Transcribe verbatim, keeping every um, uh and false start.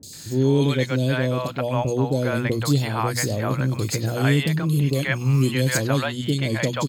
富力就喺一個特朗普嘅領導之下嘅時候咧，佢其實喺今年嘅五月嘅時候咧，已經係作